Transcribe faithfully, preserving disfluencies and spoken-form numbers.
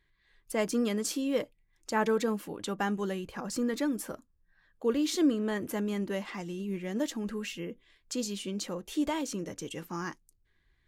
在今年的七月，加州政府就颁布了一条新的政策，鼓励市民们在面对海狸与人的冲突时，积极寻求替代性的解决方案。